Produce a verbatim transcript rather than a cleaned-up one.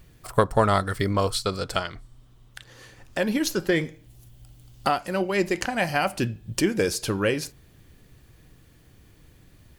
or pornography most of the time. And here's the thing. Uh, in a way, they kind of have to do this to raise